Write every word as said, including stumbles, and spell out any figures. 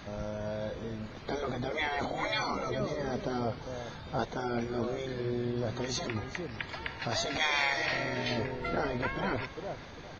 Eh, lo que termina en junio, lo que tiene hasta, hasta el dos mil, hasta diciembre. Así que, nada, hay que esperar.